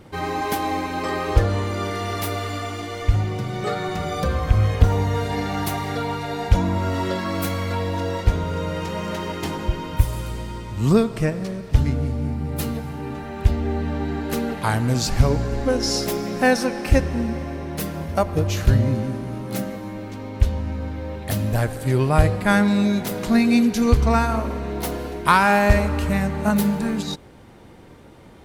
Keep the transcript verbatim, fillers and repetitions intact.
Look at me, I'm as helpless as a kitten up a tree, and I feel like I'm clinging to a cloud I can't understand.